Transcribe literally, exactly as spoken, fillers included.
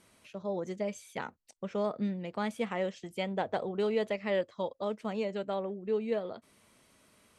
时候我就在想，我说嗯没关系，还有时间的，到五六月再开始投，然后转眼就到了五六月了。